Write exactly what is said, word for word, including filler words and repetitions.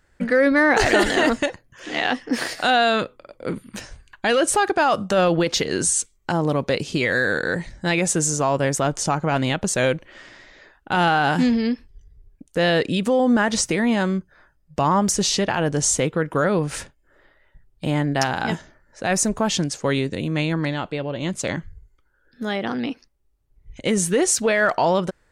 groomer? I don't know. Yeah. Uh, all right, let's talk about the witches a little bit here. I guess this is all there's left to talk about in the episode. Uh, mm-hmm. The evil magisterium bombs the shit out of the sacred grove. And uh, yeah. so I have some questions for you that you may or may not be able to answer. Lay it on me. Is this where all of the